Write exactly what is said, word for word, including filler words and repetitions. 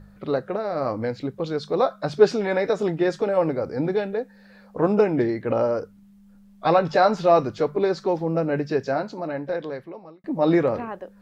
ఎక్కడ మేము స్లిప్పర్స్ వేసుకోవాలా, ఎస్పెషల్లీ నేనైతే అసలు ఇంకేసుకునేవాడిని కాదు. ఎందుకంటే రెండండి ఇక్కడ అలాంటి ఛాన్స్ రాదు, చెప్పులు వేసుకోకుండా నడిచే ఛాన్స్ మన ఎంటైర్ లైఫ్ లో మళ్ళీ మళ్ళీ రాదు.